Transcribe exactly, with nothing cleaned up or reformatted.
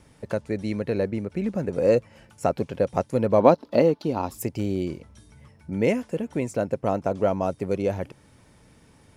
එකත්ව දීමට ලැබීම පිළිබඳව සතුටට පත්වන බවත් ඇය කියා සිටී. මේ අතර ක්වීන්ස්ලන්ත ප්‍රාන්ත අග්‍රාමාත්‍යවරිය හැට